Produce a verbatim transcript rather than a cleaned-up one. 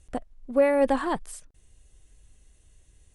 But where are the huts?